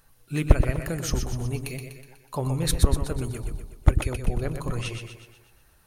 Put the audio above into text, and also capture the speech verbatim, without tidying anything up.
Li preguem que ens ho comunique com més prompte millor, perquè ho puguem corregir.